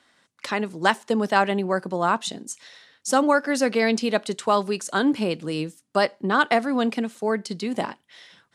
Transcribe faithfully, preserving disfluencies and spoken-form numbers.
kind of left them without any workable options. Some workers are guaranteed up to twelve weeks unpaid leave, but not everyone can afford to do that.